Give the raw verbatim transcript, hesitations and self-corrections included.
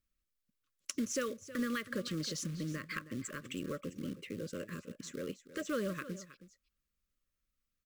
And so, and then life coaching is just something that happens after you work with me through those other avenues, really. That's really what happens.